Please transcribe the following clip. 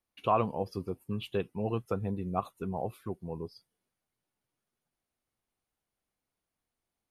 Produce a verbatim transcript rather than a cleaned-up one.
Strahlung auszusetzen, stellt Moritz sein Handy nachts immer auf Flugmodus.